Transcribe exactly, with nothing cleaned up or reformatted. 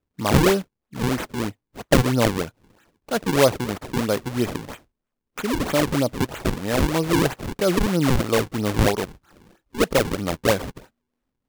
Mały, niski, spalinowy. Taki właśnie jest Hyundai i dziesięć. Tym wykonany na przyczyn miał możliwość pokazujących logi dinozaurów. Nie pewnie na test.